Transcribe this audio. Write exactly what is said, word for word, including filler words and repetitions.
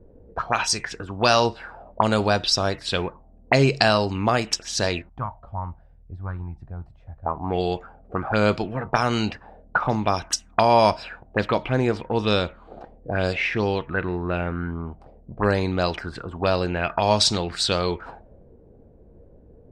classics as well on her website. So a l might say dot com is where you need to go to check out more from her. But what a band Combat are. They've got plenty of other uh, short little um, brain melters as well in their arsenal. So